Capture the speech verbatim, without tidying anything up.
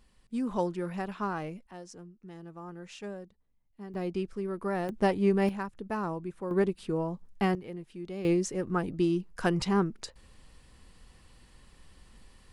You hold your head high, as a man of honor should, and I deeply regret that you may have to bow before ridicule, and in a few days it might be contempt.